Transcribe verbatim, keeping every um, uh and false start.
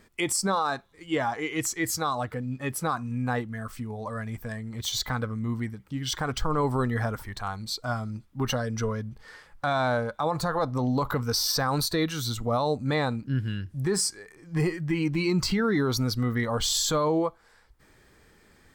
it's not, yeah, it's it's not like a, it's not nightmare fuel or anything. It's just kind of a movie that you just kind of turn over in your head a few times, um, which I enjoyed. Uh, I want to talk about the look of the sound stages as well. Man, mm-hmm. this the, the the interiors in this movie are so